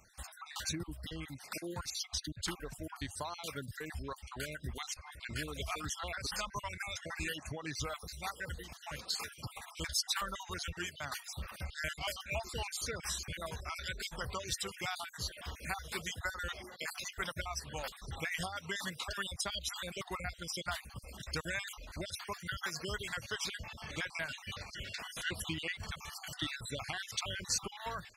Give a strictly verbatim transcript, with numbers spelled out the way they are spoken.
to game four, sixty-two to forty-five in favor of Durant and Westbrook here in the first half. The number on that, twenty-eight twenty-seven. It's not going to be points. It's turnovers and rebounds. And also assists. You know, I think that those two guys have to be better at keeping the basketball. They have been in Curry and Thompson, and look what happens tonight. Durant, Westbrook, not as good and efficient. Get down. fifty-eight to fifty is the halftime score.